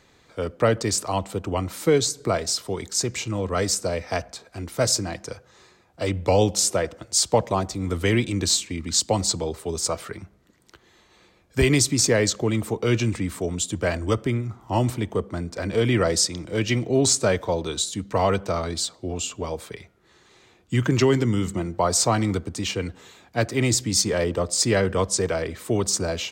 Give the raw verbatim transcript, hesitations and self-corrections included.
Her protest outfit won first place for Exceptional Race Day hat and fascinator, a bold statement spotlighting the very industry responsible for the suffering. The N S P C A is calling for urgent reforms to ban whipping, harmful equipment and early racing, urging all stakeholders to prioritise horse welfare. You can join the movement by signing the petition at nspca.co.za forward slash